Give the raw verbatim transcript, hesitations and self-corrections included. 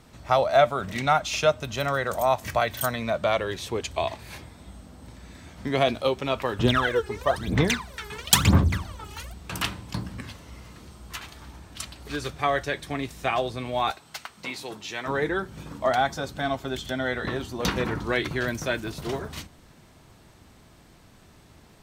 However, do not shut the generator off by turning that battery switch off. We can go ahead and open up our generator compartment here. It is a PowerTech twenty thousand watt diesel generator. Our access panel for this generator is located right here inside this door.